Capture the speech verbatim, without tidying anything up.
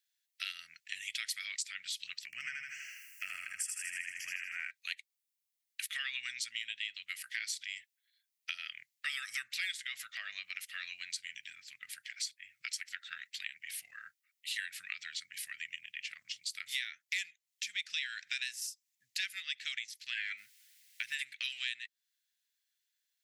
Um, and he talks about how it's time to split up the women. Uh, and so they make a plan that, like, if Carla wins immunity, they'll go for Cassidy. Um, or their, their plan is to go for Carla, but if Carla wins immunity, they'll go for Cassidy. That's like their current plan before hearing from others and before the immunity challenge and stuff. Yeah, and to be clear, that is definitely Cody's plan. I think Owen